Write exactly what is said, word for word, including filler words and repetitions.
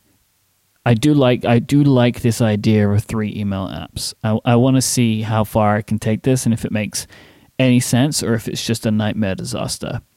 I do like I do like this idea of three email apps. I, I want to see how far I can take this and if it makes any sense or if it's just a nightmare disaster.